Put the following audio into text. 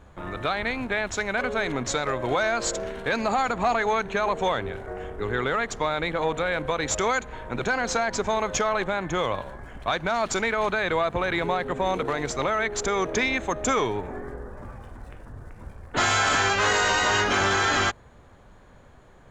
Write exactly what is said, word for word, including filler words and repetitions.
The dining, dancing, and entertainment center of the West in the heart of Hollywood, California. You'll hear lyrics by Anita O'Day and Buddy Stewart and the tenor saxophone of Charlie Venturo. Right now, it's Anita O'Day to our Palladium microphone to bring us the lyrics to T for Two.